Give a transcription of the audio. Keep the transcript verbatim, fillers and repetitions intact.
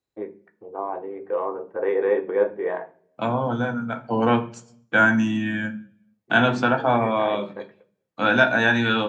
عليك، الله عليك، اه ده انت رايق رايق بجد يعني. اه لا لا لا حوارات يعني. انا بصراحة، شكلك عايش شكلك. آه، لا يعني